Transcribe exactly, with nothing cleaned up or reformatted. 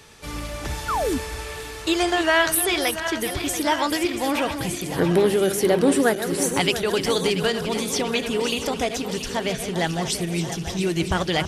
Il est neuf heures, c'est l'actu de Priscilla Vandeville. Bonjour Priscilla. Bonjour Ursula, bonjour à tous. Avec le retour des bonnes conditions météo, les tentatives de traversée de la Manche se multiplient au départ de la